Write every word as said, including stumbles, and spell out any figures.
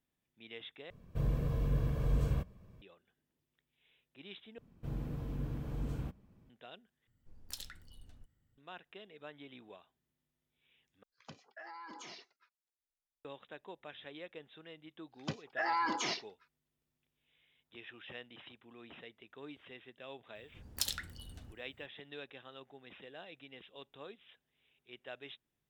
Mire esker. Kiristino Marken evangelioa. Hortako pasaiak entzunen ditugu eta dituko. Jesusen dizipulo izaiteko itzez eta obrez. Uraita senduak errandoku mesela, eginez otoiz eta beste